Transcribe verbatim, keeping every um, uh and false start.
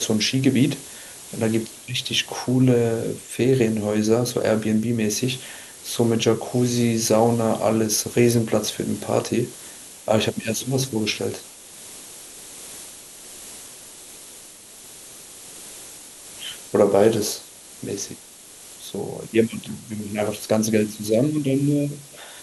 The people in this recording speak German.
so ein Skigebiet. Und da gibt es richtig coole Ferienhäuser, so Airbnb-mäßig. So mit Jacuzzi, Sauna, alles, Riesenplatz für eine Party. Aber ich habe mir erst sowas vorgestellt. Oder beides mäßig. So, jemand, wir machen einfach das ganze Geld zusammen und dann äh,